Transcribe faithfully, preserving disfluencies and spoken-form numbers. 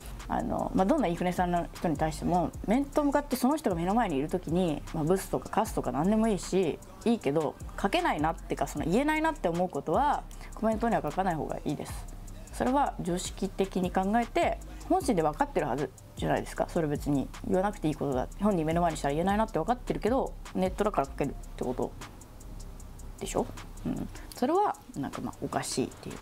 あの、まあ、どんなインフルエンサーの人に対しても面と向かってその人が目の前にいる時に、まあ、ブスとかカスとか何でもいいしいいけど書けないなっていうかその言えないなって思うことはコメントには書かない方がいいです。それは常識的に考えて本心で分かってるはずじゃないですか。それ別に言わなくていいことだ、本人目の前にしたら言えないなって分かってるけどネットだから書けるってことでしょ、うん、それはなんかまあおかしいっていう